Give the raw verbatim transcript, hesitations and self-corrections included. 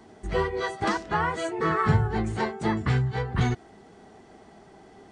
Goodness stop us now, except